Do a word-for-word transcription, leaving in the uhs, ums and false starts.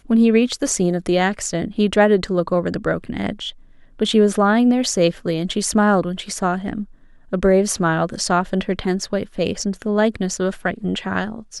When he reached the scene of the accident, he dreaded to look over the broken edge. But she was lying there safely, and she smiled when she saw him, a brave smile that softened her tense white face into the likeness of a frightened child's.